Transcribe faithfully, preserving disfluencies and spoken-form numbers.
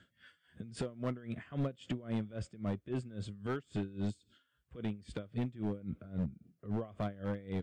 And so I'm wondering, how much do I invest in my business versus putting stuff into an, an, a Roth I R A